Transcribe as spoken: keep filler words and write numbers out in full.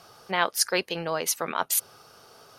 out scraping noise from upstairs.